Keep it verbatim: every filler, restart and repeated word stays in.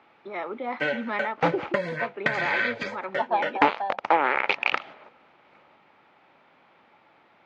Ya udah, gimana pun kita pelihara aja sih marmutnya gitu.